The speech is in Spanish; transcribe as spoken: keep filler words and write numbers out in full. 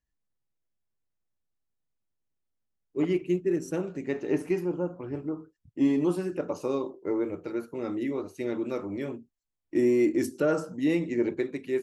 Oye, qué interesante, cacha. Es que es verdad, por ejemplo, eh, no sé si te ha pasado, eh, bueno, tal vez con amigos, así en alguna reunión, eh, estás bien y de repente quieres